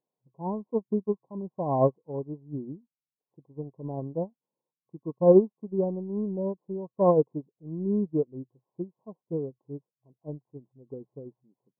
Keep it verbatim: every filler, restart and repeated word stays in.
The Council of People's Commissars orders you, Citizen Commander, to propose to the enemy military authorities immediately to cease hostilities and enter into negotiations for